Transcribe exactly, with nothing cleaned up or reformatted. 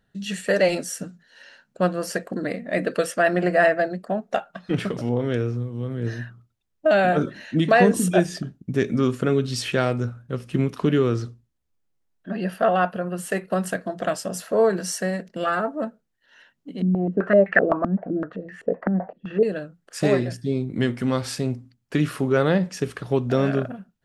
diferença quando você comer. Aí depois você vai me ligar e vai me contar. Eu vou mesmo, eu vou mesmo. É, Mas me conta mas desse, de- do frango desfiado. Eu fiquei muito curioso. eu ia falar para você que quando você comprar suas folhas, você lava e você tem aquela máquina de secar que gira Sei, folha. sim, meio que uma centrífuga, né? Que você fica rodando.